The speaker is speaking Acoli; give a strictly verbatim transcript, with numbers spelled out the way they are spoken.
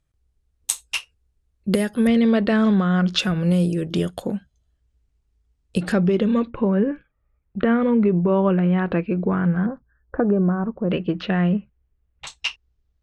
Dek mene ma dano maro camone i odiko i kabedo mapol dano giboko layata ki gwana ka gimato kwede ki cai.